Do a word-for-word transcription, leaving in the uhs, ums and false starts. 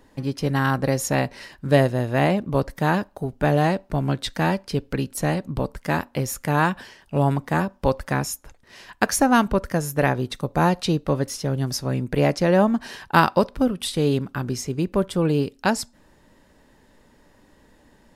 Nájdete na adrese w w w bodka kúpele pomlčka teplice bodka es ká lomka podcast. Ak sa vám podcast Zdravíčko páči, povedzte o ňom svojim priateľom a odporúčte im, aby si vypočuli aspoň